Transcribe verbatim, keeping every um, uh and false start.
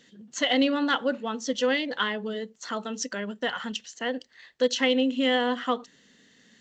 to anyone that would want to join, I would tell them to go with it one hundred percent. The training here helped